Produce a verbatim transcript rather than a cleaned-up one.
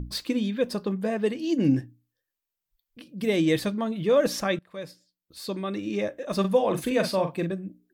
skrivet så att de väver in grejer så att man gör sidequests som man är, alltså valfria saker, men